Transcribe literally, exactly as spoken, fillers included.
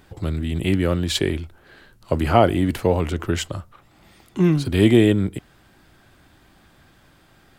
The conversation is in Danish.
Men vi er en evig åndelig sjæl, og vi har et evigt forhold til Krishna. Mm. Så det er ikke en